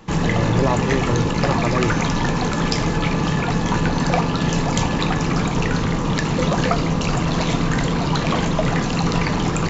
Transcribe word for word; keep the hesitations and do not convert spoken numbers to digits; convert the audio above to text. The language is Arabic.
العب ايه بتتفرج عليا.